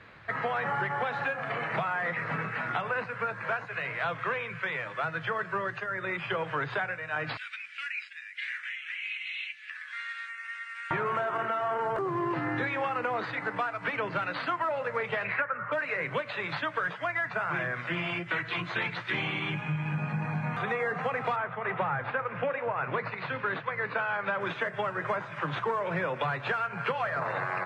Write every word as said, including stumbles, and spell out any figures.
Point requested by Elizabeth Bethany of Greenfield on the George Brewer Terry Lee Show for a Saturday night. seven thirty-six. You'll never know. Do you want to know a secret by the Beatles on a super oldie weekend? seven thirty-eight. Wixie Super Swinger Time. fifteen, thirteen, sixteen. Near twenty-five twenty-five. seven forty-one. Wixie Super Swinger Time. That was checkpoint requested from Squirrel Hill by John Doyle.